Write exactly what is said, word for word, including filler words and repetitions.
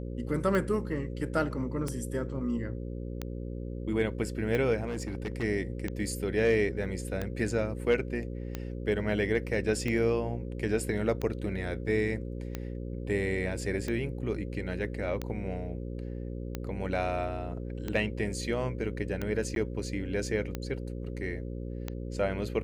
Y cuéntame tú, ¿qué, qué tal? ¿Cómo conociste a tu amiga? Muy bueno, pues primero déjame decirte que, que tu historia de, de amistad empieza fuerte, pero me alegra que hayas sido, que hayas tenido la oportunidad de, de hacer ese vínculo y que no haya quedado como, como la, la intención, pero que ya no hubiera sido posible hacerlo, ¿cierto? Porque sabemos por